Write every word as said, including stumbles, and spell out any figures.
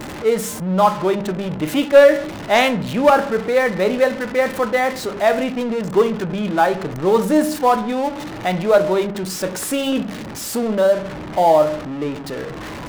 is not going to be difficult, and you are prepared, very well prepared for that. So everything is going to be like roses for you, and you are going to succeed sooner or later.